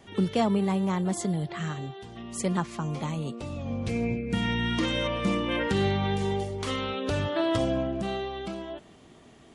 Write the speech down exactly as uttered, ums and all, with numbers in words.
อุ่นแก้วมีรายงานมาเสนอทานเชิญรับฟังได้